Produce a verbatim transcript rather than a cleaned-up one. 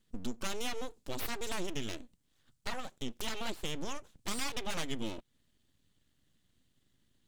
দোকানীয়ে মোক পচা বিলাহী দিলে আৰু এতিয়া মই সেইবোৰ পেলাই দিব লাগিব।